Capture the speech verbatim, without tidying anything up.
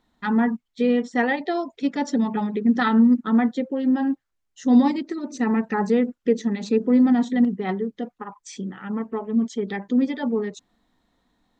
আমার যে স্যালারিটাও ঠিক আছে মোটামুটি, কিন্তু আম- আমার যে পরিমাণ সময় দিতে হচ্ছে আমার কাজের পেছনে, সেই পরিমাণ আসলে আমি ভ্যালুটা পাচ্ছি না। আমার প্রবলেম হচ্ছে এটা। আর তুমি যেটা বলেছো